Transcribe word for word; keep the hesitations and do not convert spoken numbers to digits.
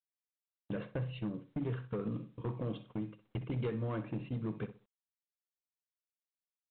La station Fullerton, reconstruite, est également accessible aux personnes.